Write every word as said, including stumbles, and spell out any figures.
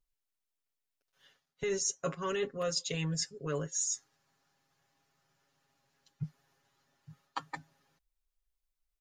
His opponent was James Willis.